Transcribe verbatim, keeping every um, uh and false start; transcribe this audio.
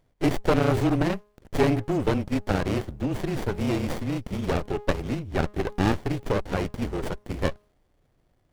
اس تناظر میں چینگٹو ون کی تاریخ دوسری صدی عیسوی کی یا تو پہلی یا پھر آخری چوتھائی کی ہو سکتی ہے۔